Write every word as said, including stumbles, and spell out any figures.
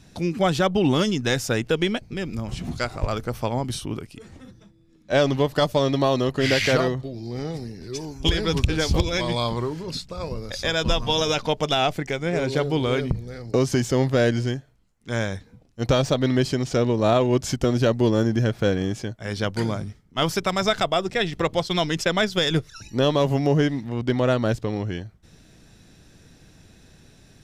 com, com a Jabulani dessa aí também... Não, deixa eu ficar calado que eu ia falar um absurdo aqui. É, eu não vou ficar falando mal não, que eu ainda quero... Jabulani, eu lembra da Jabulani? Palavra, eu gostava dessa Era palavra. Da bola da Copa da África, né? Era Jabulani. Lembro, lembro. Vocês são velhos, hein? É. Eu tava sabendo mexer no celular, o outro citando Jabulani de referência. É, Jabulani. Mas você tá mais acabado que a gente, proporcionalmente você é mais velho. Não, mas eu vou morrer, vou demorar mais pra morrer.